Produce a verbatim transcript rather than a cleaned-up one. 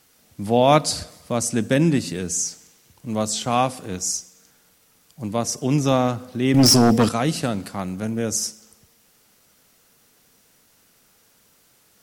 Wort, was lebendig ist und was scharf ist und was unser Leben so bereichern kann, wenn wir es